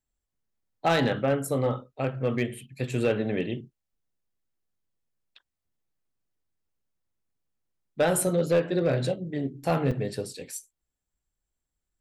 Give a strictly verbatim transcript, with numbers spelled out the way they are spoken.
Aynen, ben sana aklıma bir birkaç özelliğini vereyim. Ben sana özellikleri vereceğim. Bir tahmin etmeye çalışacaksın.